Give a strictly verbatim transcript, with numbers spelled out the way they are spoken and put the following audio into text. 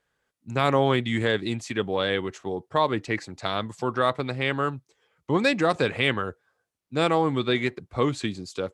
not only do you have N C double A, which will probably take some time before dropping the hammer, but when they drop that hammer, not only will they get the postseason stuff,